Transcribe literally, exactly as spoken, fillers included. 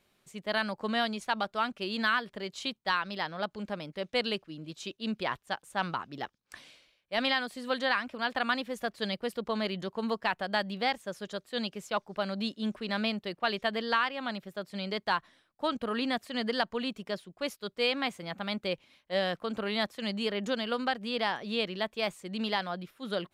Si terranno come ogni sabato anche in altre città. A Milano l'appuntamento è per le quindici in piazza San Babila. E a Milano si svolgerà anche un'altra manifestazione questo pomeriggio convocata da diverse associazioni che si occupano di inquinamento e qualità dell'aria, manifestazione indetta contro l'inazione della politica su questo tema e segnatamente eh, contro l'inazione di Regione Lombardia. Ieri l'A T S di Milano ha diffuso alcuni